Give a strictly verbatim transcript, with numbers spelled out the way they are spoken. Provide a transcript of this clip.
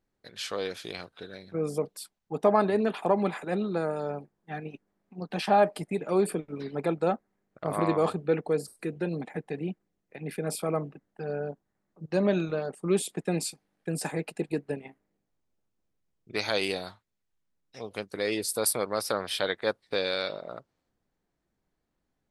يعني شوية فيها وكده يعني. بالظبط. وطبعا لان الحرام والحلال آه، يعني متشعب كتير قوي في المجال ده، المفروض يبقى اه. واخد باله كويس جدا من الحته دي. لان في ناس فعلا بت آه، قدام الفلوس بتنسى بتنسى حاجات كتير جدا يعني. دي حقيقة. ممكن تلاقيه يستثمر مثلا في شركات، آه،